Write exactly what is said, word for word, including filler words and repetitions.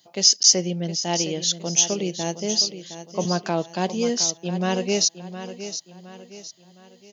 roques sedimentàries consolidades com a calcàries i margues.